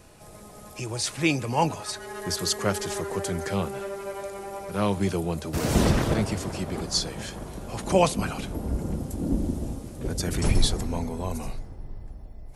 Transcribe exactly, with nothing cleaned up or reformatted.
He was fleeing the Mongols. This was crafted for Khotun Khan. But I'll be the one to wear it. Thank you for keeping it safe. Of course, my lord. That's every piece of the Mongol armor.